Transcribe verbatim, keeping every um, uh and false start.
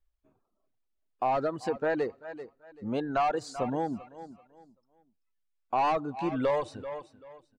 آدم سے پہلے من نار السموم، آگ کی لو سے،